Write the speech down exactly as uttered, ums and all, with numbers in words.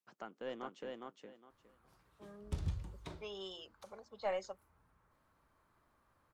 Bastante de noche, de noche, de noche. Mm, sí, para escuchar eso.